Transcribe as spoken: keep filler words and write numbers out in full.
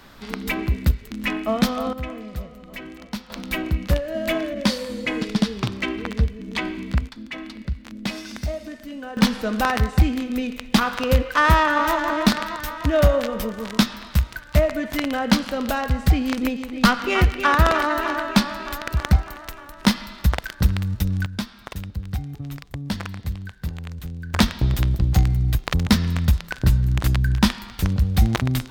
Everything I do, somebody see me. How can I know? Everything I do, somebody see me. How can I?